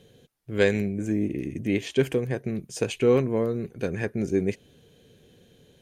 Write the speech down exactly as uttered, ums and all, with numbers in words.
Wenn sie die Stiftung hätten zerstören wollen, dann hätten sie nicht